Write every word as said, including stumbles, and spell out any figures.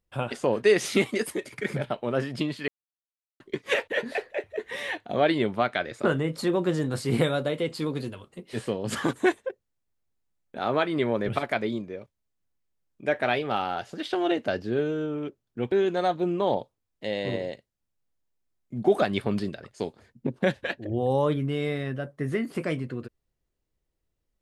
そう。で、試合で詰めてくるから同じ人種で。あまりにもバカでさ。そうね、中国人の知り合いは大体中国人だもんね。そうそう。あまりにもね、バカでいいんだよ。だから今、サジェスションモデータじゅうろく、ななぶんの、えーうん、ごが日本人だね。そう。多いね。だって全世界でってこと